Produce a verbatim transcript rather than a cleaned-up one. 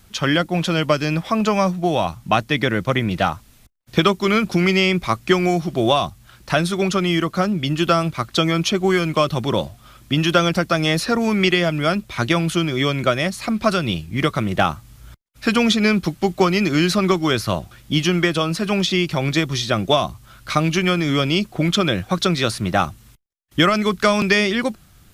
전략공천을 받은 황정화 후보와 맞대결을 벌입니다. 대덕구는 국민의힘 박경호 후보와 단수공천이 유력한 민주당 박정현 최고위원과 더불어 민주당을 탈당해 새로운 미래에 합류한 박영순 의원 간의 삼 파전이 유력합니다. 세종시는 북부권인 을선거구에서 이준배 전 세종시 경제부시장과 강준현 의원이 공천을 확정지었습니다. 열한 곳 가운데 일곱